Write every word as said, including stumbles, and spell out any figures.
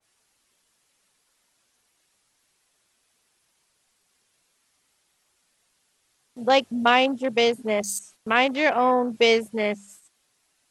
Like, mind your business. Mind your own business.